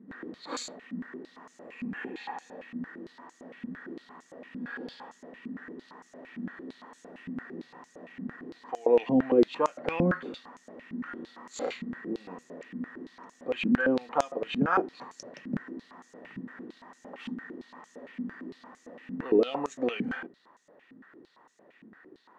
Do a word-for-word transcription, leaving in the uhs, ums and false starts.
Four little homemade shot guards. Push them down on top of the shot. Little Elmer's glue.